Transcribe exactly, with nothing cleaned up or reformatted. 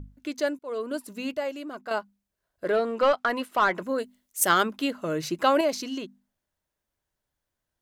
Kitchen पळोवनूच wheat oily म्हाका. रंग आनी फाटभूंय सामकी हळशिकावणी आशिल्ली.